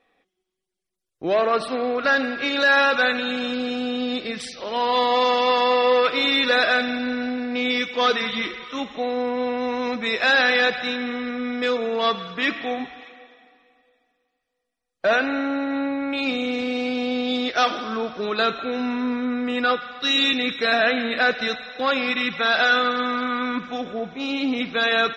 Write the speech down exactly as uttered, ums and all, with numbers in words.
ورسولا إلى بني إسرائيل أني قد جئتكم بآية من ربكم أني أخلق لكم من الطين كهيئة الطير فأنفخ فيه فيكون